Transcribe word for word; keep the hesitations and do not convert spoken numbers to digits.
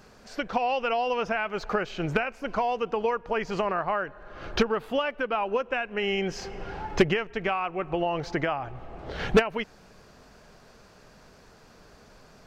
That's the call that all of us have as Christians. That's the call that the Lord places on our heart, to reflect about what that means to give to God what belongs to God. Now, if we